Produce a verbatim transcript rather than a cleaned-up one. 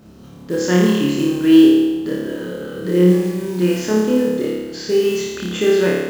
the signage is in red the then there's something that says peaches right